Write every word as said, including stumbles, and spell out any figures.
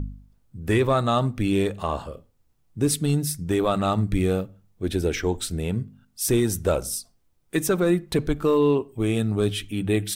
Devanam Piye Aha. This means Devanam Piya, which is Ashok's name, says thus. It's a very typical way in which edicts